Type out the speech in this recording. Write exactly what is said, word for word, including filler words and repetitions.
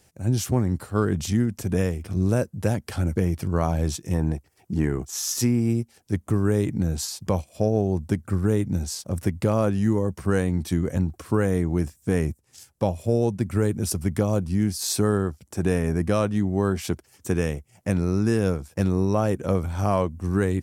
And I just want to encourage you today to let that kind of faith rise in you. See the greatness, behold the greatness of the God you are praying to, and pray with faith. Behold the greatness of the God you serve today, the God you worship today, and live in light of how great